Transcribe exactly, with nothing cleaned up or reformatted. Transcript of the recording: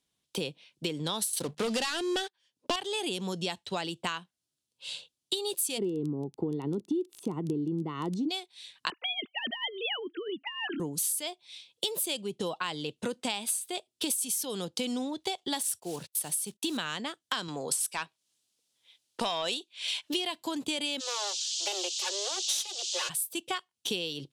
del nostro programma parleremo di attualità. Inizieremo con la notizia dell'indagine aperta dalle autorità russe in seguito alle proteste che si sono tenute la scorsa settimana a Mosca. Poi vi racconteremo delle cannucce di plastica che il